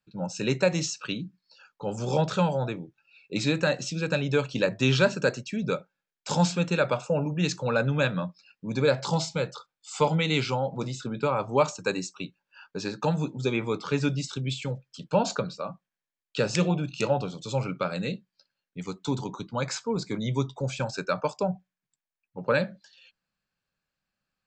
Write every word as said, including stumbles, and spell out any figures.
C'est l'état d'esprit quand vous rentrez en rendez-vous. Et si vous êtes un, si vous êtes un leader qui a déjà cette attitude, transmettez-la. Parfois, on l'oublie, est-ce qu'on l'a nous-mêmes, hein. Vous devez la transmettre. Former les gens, vos distributeurs, à avoir cet état d'esprit. Parce que quand vous, vous avez votre réseau de distribution qui pense comme ça, qui a zéro doute, qui rentre, de toute façon, je vais le parrainer, mais votre taux de recrutement explose, que le niveau de confiance est important. Vous comprenez ?